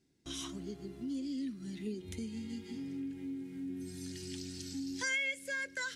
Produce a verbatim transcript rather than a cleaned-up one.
حلم الورد